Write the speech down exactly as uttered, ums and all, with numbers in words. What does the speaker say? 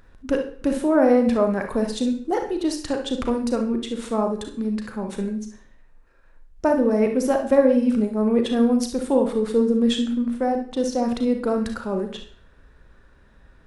But before I enter on that question, let me just touch a point on which your father took me into confidence. By the way, it was that very evening on which I once before fulfilled a mission from Fred just after he had gone to college.